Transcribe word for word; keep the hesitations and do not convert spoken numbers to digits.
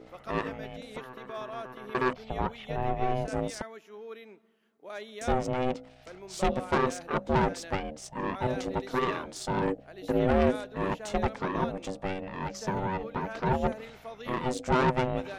فقبل مجيء اختباراتهم الدنيوية بأسابيع وشهور وأيام فالمنبغى على أهل الديانة وعلى أهل الإسلام الاستعداد لشهر رمضان والتهيؤ لهذا الشهر الفضيل